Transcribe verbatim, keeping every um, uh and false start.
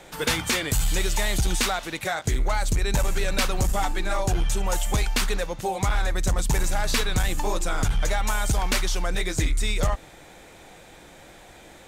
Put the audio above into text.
but ain't tenant. Niggas games too sloppy to copy. Watch me, there never be another one popping. No, too much weight, you can never pull mine. Every time I spit it's hot shit and I ain't full time. I got mine, so I'm making sure my niggas eat. T R